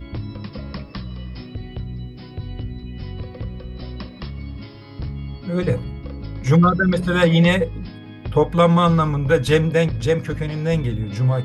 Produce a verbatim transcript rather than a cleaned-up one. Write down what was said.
Öyle. Cuma'da mesela yine toplanma anlamında cemden, cem kökeninden geliyor. Cuma